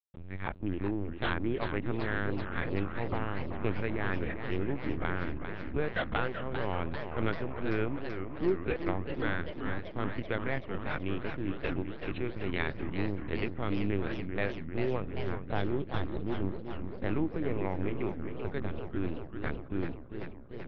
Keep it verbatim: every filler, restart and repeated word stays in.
นะครับมีลูกสามีออกไปทำงานหาเงินเข้าบ้านส่วนภรรยาเนี่ยเลี้ยงลูกอยู่บ้านเมื่อกลับบ้านเข้านอนกำลังเคลิ้มๆลูกเกิดร้องขึ้นมาความคิดแบบแรกของสามีก็คือจะลุกไปช่วยภรรยาดูลูกแต่ด้วยความเหนื่อยและง่วงนะครับสามีอาจจะไม่รู้แต่ลูกก็ยังร้องไม่หยุดแล้วก็ดังคืนดังคืน